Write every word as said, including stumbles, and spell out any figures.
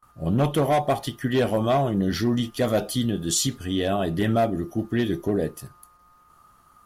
On notera particulièrement une jolie cavatine de Cyprien et d'aimables couplets de Colette.